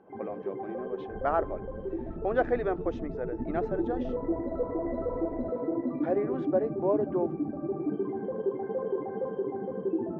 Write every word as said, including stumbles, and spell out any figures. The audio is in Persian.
غلام ژاپنی نباشه. به هر حال اونجا خیلی بهم خوش میگذره. اینا سر جاش. پریروز برای بار دوم